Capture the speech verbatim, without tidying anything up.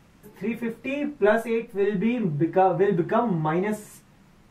three fifty plus eight will be become will become minus